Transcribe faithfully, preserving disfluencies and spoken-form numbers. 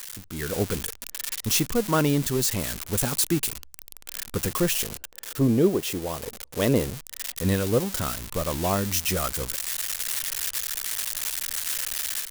Beard opened it, and she put money into his hand without speaking. But the Christian, who knew what she wanted, went in, and in a little time brought a large jug of